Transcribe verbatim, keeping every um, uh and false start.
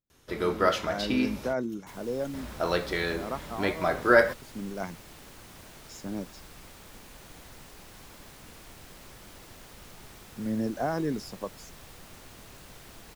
to go brush my teeth. I like to make my breakfast. من الأهلي للصفاقسي.